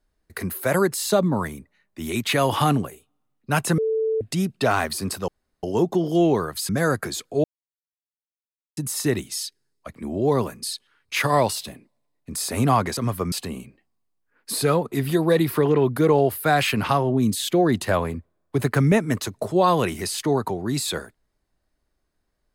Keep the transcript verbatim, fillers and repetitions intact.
the Confederate submarine, the H L Hunley, not to mention deep dives into the local lore of America's old cities like New Orleans, Charleston, and Saint Augustine of Amstein. So, if you're ready for a little good old-fashioned Halloween storytelling with a commitment to quality historical research,